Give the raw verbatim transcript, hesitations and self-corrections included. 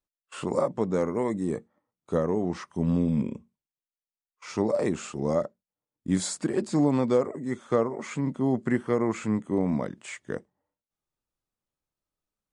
Шла по дороге коровушка Муму. Шла и шла, и встретила на дороге хорошенького-прехорошенького мальчика.